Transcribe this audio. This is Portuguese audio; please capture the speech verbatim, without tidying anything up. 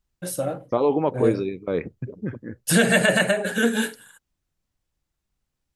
Sabe? Fala alguma coisa É. aí, vai.